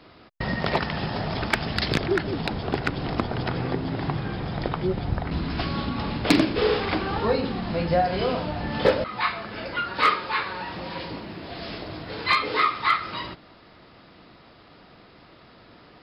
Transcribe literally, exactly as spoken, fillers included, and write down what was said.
Uy, may dyaryo.